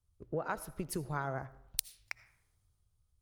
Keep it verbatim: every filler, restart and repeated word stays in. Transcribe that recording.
wɔ asopiti hɔ ara.